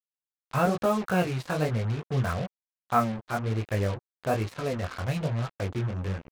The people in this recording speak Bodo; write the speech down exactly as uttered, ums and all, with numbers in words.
भारताव गारि सालायनायनि उनाव आं आमेरिकायाव गारि सालायनो हानाय नङा बायदि मोनदों।